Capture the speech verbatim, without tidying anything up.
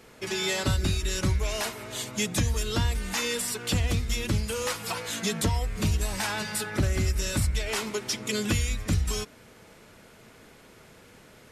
And I needed a rub. You do it like this, I can't get enough. You don't need a hat to play this game, but you can leave.